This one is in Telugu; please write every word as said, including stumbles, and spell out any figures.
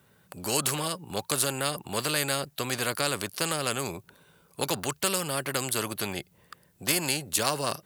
గోధుమ, మొక్కజొన్న మొదలైన తొమ్మిది రకాల విత్తనాలను ఒక బుట్టలో నాటడం జరుగుతుంది. దీన్ని జావా